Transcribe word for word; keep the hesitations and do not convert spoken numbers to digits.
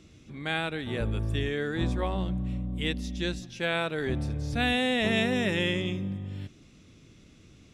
Matter, yeah, the theory's wrong. It's just chatter, it's insane.